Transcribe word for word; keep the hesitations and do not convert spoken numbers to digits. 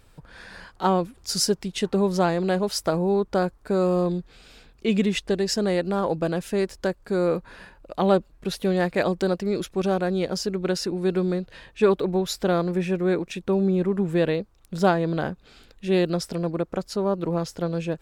A co se týče toho vzájemného vztahu, tak i když tedy se nejedná o benefit, tak ale prostě o nějaké alternativní uspořádání je asi dobré si uvědomit, že od obou stran vyžaduje určitou míru důvěry vzájemné, že jedna strana bude pracovat, druhá strana, že